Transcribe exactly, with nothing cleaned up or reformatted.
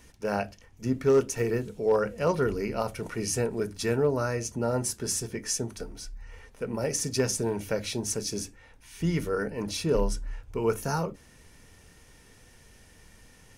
that debilitated or elderly often present with generalized nonspecific symptoms that might suggest an infection such as fever and chills, but without